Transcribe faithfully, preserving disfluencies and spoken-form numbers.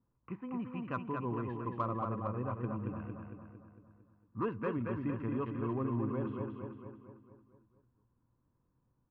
¿Qué significa todo esto para la verdadera feminidad? No es débil decir que Dios creó el universo.